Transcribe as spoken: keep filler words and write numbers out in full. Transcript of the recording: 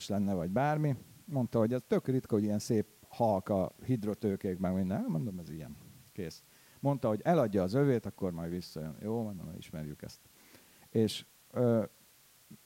lenne, vagy bármi. Mondta, hogy ez tök ritka, hogy ilyen szép halk a hidrotőkékben minden. Mondom, ez ilyen. Kész. Mondta, hogy eladja az övét, akkor majd visszajön. Jó, mondom, ismerjük ezt. És ö,